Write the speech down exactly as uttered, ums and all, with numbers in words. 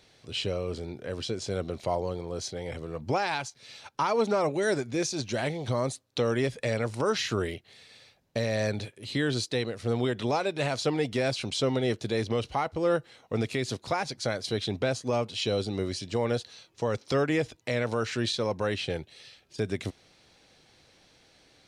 the shows, and ever since then I've been following and listening and having a blast. I was not aware that this is Dragon Con's thirtieth anniversary. And here's a statement from them. We are delighted to have so many guests from so many of today's most popular, or in the case of classic science fiction, best loved shows and movies to join us for our thirtieth anniversary celebration. Said the